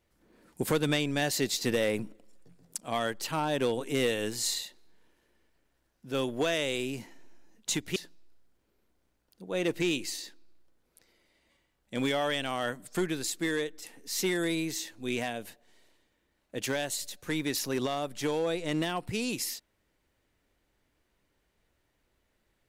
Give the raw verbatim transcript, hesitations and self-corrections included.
Well, for the main message today, our title is The Way to Peace. The Way to Peace. And we are in our Fruit of the Spirit series. We have addressed previously love, joy, and now peace.